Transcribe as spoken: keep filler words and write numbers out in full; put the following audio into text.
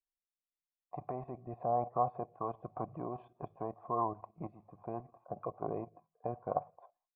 The basic design concept was to produce a straightforward, easy-to-build and operate aircraft.